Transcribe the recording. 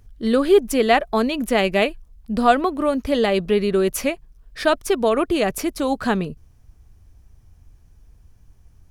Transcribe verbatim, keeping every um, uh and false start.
লোহিত জেলার অনেক জায়গায় ধর্মগ্রন্থের লাইব্রেরি রয়েছে, সবচেয়ে বড়টি আছে চৌখামে।